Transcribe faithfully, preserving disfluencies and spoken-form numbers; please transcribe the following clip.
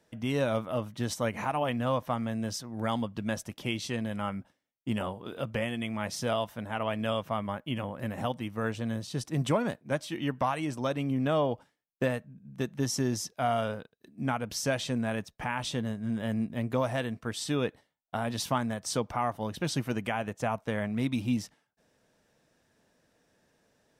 idea of, of just like, how do I know if I'm in this realm of domestication and I'm, you know, abandoning myself, and how do I know if I'm, you know, in a healthy version? And it's just enjoyment. That's your, your body is letting you know that, that this is uh, not obsession, that it's passion, and, and, and go ahead and pursue it. Uh, I just find that so powerful, especially for the guy that's out there and maybe he's